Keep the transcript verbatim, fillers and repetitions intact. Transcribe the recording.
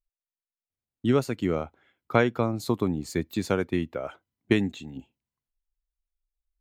岩崎は会館外に設置されていたベンチに